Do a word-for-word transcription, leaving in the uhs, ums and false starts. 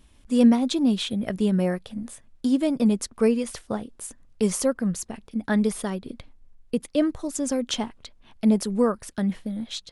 The imagination of the Americans, even in its greatest flights, is circumspect and undecided. Its impulses are checked, and its works unfinished.